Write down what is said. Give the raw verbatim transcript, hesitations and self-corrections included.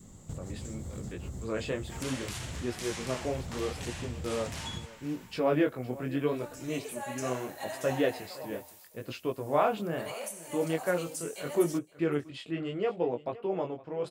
там, если, опять же, возвращаемся к людям, если это знакомство с каким-то человеком в определенном месте, в определенном обстоятельстве, это что-то важное, то, мне кажется, какое бы первое впечатление не было, потом оно просто